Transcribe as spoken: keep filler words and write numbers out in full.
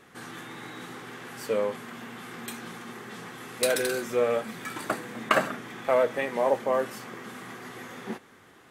So that is uh, how I paint model parts.